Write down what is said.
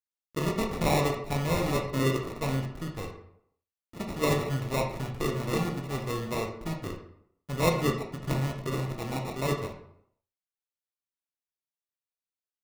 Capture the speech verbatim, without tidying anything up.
The little town of Palmer left the other Spanish people. This legend was considered only because they involved people, and objects became incidents of another life.